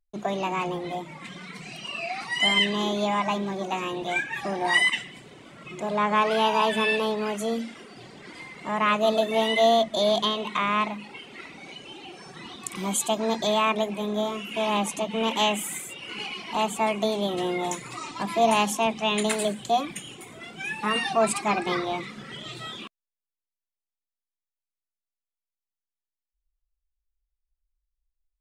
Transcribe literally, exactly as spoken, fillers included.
कोई लगा लेंगे। तो हमने ये वाला इमोजी लगाएंगे, फूल वाला। तो लगा लिया गाइस हमने इमोजी, और आगे लिख देंगे ए एंड आर, हैशटैग में ए आर लिख देंगे, फिर हैशटैग में एस एस और डी लिख देंगे, और फिर हैशटैग ट्रेंडिंग लिख के हम पोस्ट कर देंगे।